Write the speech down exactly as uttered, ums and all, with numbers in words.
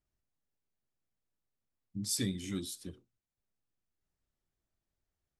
Sim, justo.